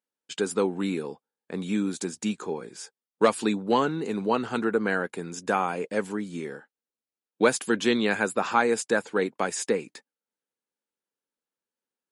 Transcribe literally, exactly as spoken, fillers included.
as though real and used as decoys. Roughly one in one hundred Americans die every year. West Virginia has the highest death rate by state.